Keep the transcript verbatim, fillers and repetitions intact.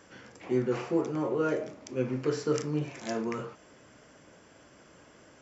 if the food not right when people serve me I will